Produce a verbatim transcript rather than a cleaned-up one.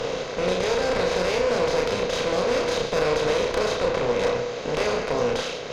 Millora referent als equips mòbils per als vehicles patrulla, deu punts.